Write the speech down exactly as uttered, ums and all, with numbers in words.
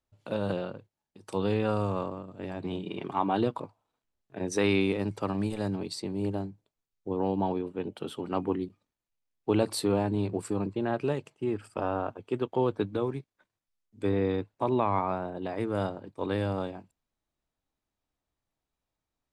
آه، إيطالية، يعني عمالقة، آه، زي إنتر ميلان وإي سي ميلان وروما ويوفنتوس ونابولي ولاتسيو يعني وفيورنتينا، هتلاقي كتير. فأكيد قوة الدوري بتطلع آه، لعيبة إيطالية يعني.